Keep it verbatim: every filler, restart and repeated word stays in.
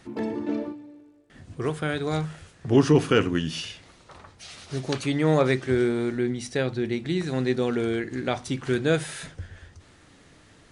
Bonjour frère Édouard. Bonjour frère Louis. Nous continuons avec le, le mystère de l'Église. On est dans le, l'article neuf.